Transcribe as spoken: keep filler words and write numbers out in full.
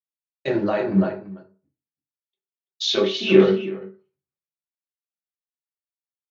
enlightenment. So here,